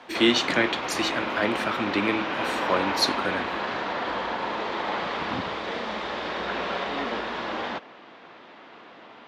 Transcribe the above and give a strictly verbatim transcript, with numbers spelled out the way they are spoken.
Fähigkeit, sich an einfachen Dingen erfreuen zu können.